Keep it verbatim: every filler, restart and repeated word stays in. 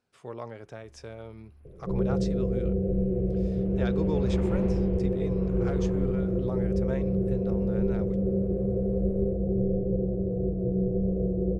voor langere tijd um, accommodatie wil huren. Ja, Google is your friend. Typ in huis huren, langere termijn en dan uh, nou,